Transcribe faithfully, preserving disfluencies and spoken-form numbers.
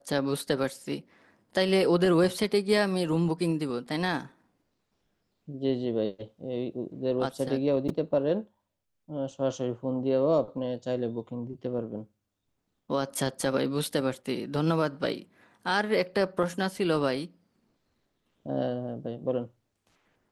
আচ্ছা, বুঝতে পারছি। তাইলে ওদের ওয়েবসাইটে গিয়ে আমি রুম বুকিং দিব, তাই না? জি জি ভাই, এই ওদের আচ্ছা। ওয়েবসাইটে গিয়েও দিতে পারেন, আহ, সরাসরি ফোন দিয়েও আপনি চাইলে বুকিং দিতে পারবেন। ও আচ্ছা আচ্ছা ভাই, বুঝতে পারছি। ধন্যবাদ ভাই। আর একটা প্রশ্ন ছিল ভাই। হ্যাঁ হ্যাঁ ভাই বলেন।